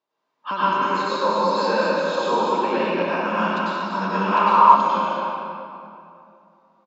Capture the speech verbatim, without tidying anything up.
Hundreds of observers saw the flame at that moment and were not after.